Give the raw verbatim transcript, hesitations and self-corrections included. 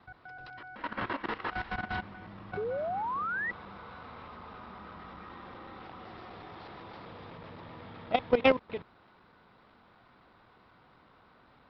And we, and we can